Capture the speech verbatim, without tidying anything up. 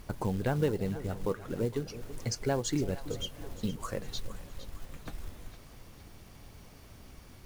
con gran reverencia por plebeyos, esclavos y libertos, y mujeres.